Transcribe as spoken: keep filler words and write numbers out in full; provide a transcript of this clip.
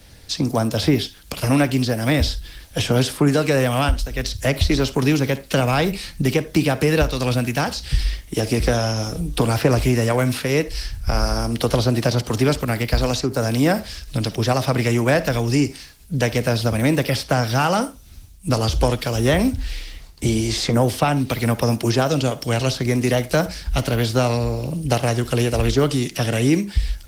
cinquanta-sis. Per tant, una quinzena més. Això és fruit del que dèiem abans, d'aquests èxits esportius, d'aquest treball, d'aquest picar pedra a totes les entitats, i aquí que tornar a fer la crida. Ja ho hem fet eh, amb totes les entitats esportives, però en aquest cas a la ciutadania, doncs a pujar a la Fàbrica Llobet, a gaudir d'aquest esdeveniment, d'aquesta gala de l'esport calayenc, i si no ho fan perquè no poden pujar, doncs a poder-la seguir en directe a través del, de Ràdio Calella Televisió, a qui agraïm